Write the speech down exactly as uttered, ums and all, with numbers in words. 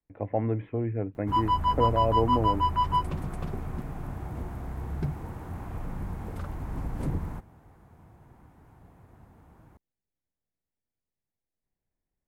Kafamda bir soru işareti. Sanki bu kadar ağır olmamalı.